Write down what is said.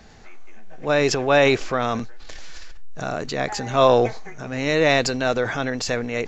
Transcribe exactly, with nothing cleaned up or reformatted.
ways away from uh, Jackson Hole. I mean, it adds another one hundred seventy-eight